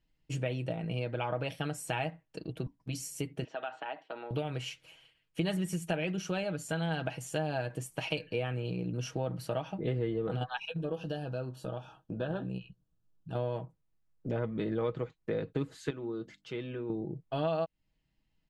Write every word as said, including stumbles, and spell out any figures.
مش بعيدة يعني، هي بالعربية خمس ساعات، أتوبيس ست لسبع ساعات، فالموضوع مش، في ناس بتستبعده شوية بس أنا بحسها تستحق يعني المشوار بصراحة. ايه هي بقى؟ أنا أحب أروح دهب أوي بصراحة دهب. يعني. اه. دهب اللي هو تروح ت- تفصل وتتشيل و... اه. آه.